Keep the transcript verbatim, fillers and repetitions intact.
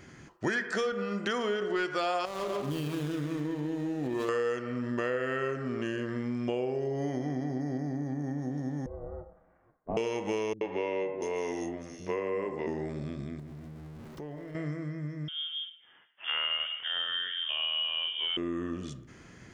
We couldn't do it without you and many more. Ba, ba, ba, ba, ba, boom, boom.